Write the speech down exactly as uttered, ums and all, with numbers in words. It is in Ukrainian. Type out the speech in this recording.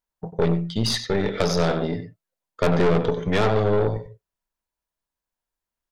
понтійської азалії, кадила духмяного